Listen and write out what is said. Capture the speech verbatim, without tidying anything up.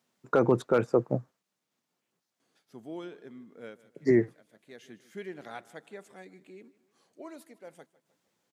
का कुछ कर सकूं। sowohl im äh, Verkehrsschrift ein Verkehrsschild für den Radverkehr freigegeben und es gibt ein Verkehrsschrild